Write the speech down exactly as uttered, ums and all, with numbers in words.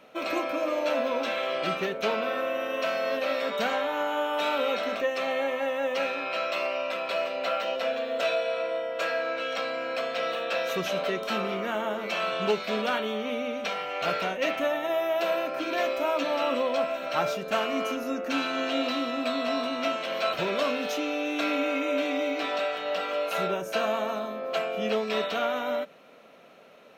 心を受け止めたくてそして君が僕らに与えてくれたもの明日に続くこの道翼広げた